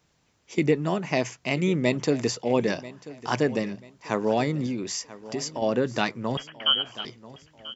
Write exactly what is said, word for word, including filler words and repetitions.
He did not have any mental disorder other than heroin use disorder diagnosed.